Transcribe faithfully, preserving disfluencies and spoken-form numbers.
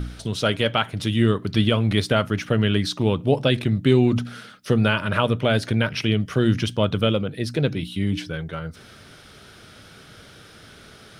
say get back into Europe with the youngest average Premier League squad, what they can build from that and how the players can naturally improve just by development is going to be huge for them going forward.